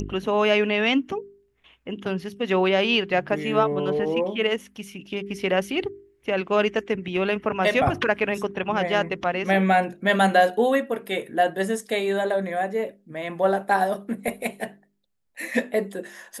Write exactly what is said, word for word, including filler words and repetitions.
incluso hoy hay un evento, entonces pues yo voy a ir, ya casi vamos, no sé si Vio. quieres, quisi- que quisieras ir, si algo ahorita te envío la información, pues Epa, para que nos encontremos allá, ¿te me, me, parece? man- me mandas Ubi porque las veces que he ido a la Univalle me he embolatado. Entonces,